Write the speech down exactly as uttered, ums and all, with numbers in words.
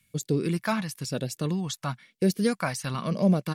koostuu yli kahdestasadasta luusta, joista jokaisella on oma